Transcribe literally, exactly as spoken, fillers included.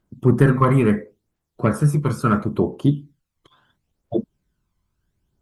Poter guarire qualsiasi persona tu tocchi,